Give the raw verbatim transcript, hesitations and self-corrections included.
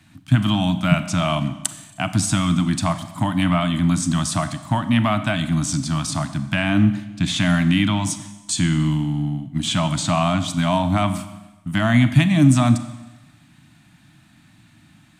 pivotal, that um, episode that we talked with Courtney about. You can listen to us talk to Courtney about that. You can listen to us talk to Ben, to Sharon Needles, to Michelle Visage. They all have varying opinions on